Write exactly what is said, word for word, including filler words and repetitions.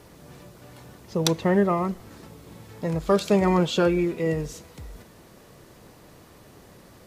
So we'll turn it on. And the first thing I want to show you is